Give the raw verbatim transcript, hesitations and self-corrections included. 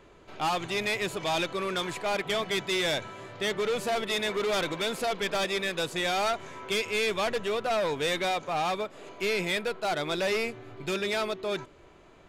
आप जी ने इस बालक नूं नमस्कार क्यों कीती है? ते गुरु साहब जी ने, गुरु हरगोबिंद साहब पिता जी ने दसिया कि ये वड जोधा होवेगा, भाव ये हिंद धर्म लई दुनिया तो